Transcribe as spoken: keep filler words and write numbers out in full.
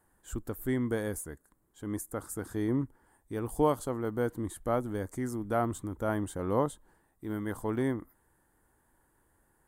שותפים בעסק שמסתכסכים, ילכו עכשיו לבית משפט ויקיזו דם שנתיים שלוש, אם הם יכולים